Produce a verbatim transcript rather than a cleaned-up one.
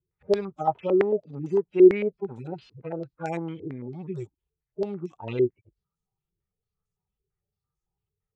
film काफलोक मुझे तेरी तो नस्तानी उम्मीद तुम जो आए थे